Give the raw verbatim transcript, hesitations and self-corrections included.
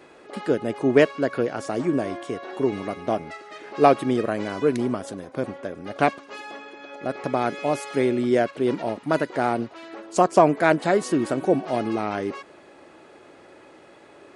ที่เกิดในคูเวตและเคยอาศัยอยู่ในเขตกรุงลอนดอนเราจะมีรายงานเรื่องนี้มาเสนอเพิ่มเติมนะครับรัฐบาลออสเตรเลียเตรียมออกมาตรการสอดส่องการใช้สื่อสังคมออนไลน์